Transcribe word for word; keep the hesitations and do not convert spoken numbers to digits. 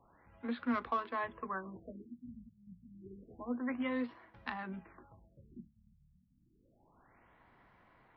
I'm just going to apologise to wearing all the videos. Um,